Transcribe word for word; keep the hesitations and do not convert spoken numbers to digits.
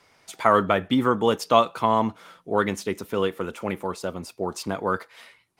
powered by beaver blitz dot com, Oregon State's affiliate for the twenty-four seven Sports Network.